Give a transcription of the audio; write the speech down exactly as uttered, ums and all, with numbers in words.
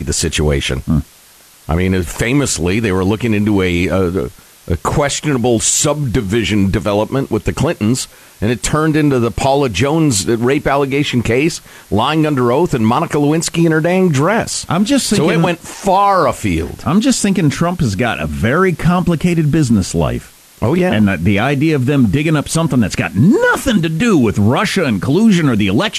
the situation. Hmm. I mean, famously, they were looking into a, a, a questionable subdivision development with the Clintons, and it turned into the Paula Jones rape allegation case, lying under oath, and Monica Lewinsky in her dang dress. I'm just thinking, so it went far afield. I'm just thinking Trump has got a very complicated business life. Oh, yeah. And the, the idea of them digging up something that's got nothing to do with Russia and collusion or the election